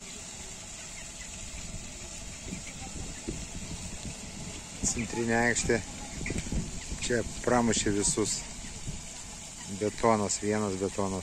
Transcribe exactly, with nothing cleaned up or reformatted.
Centrinė aikštė. Čia pramušė visus. Betonas, vienas betonas.